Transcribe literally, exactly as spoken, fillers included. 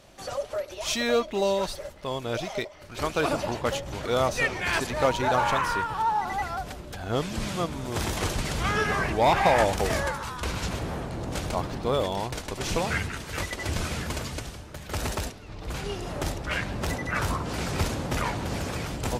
Shield lost, to neříkej. Když mám tady tu bouchačku, já jsem si říkal, že jí dám šanci. Hmm. Wow. Tak to jo, to by šlo.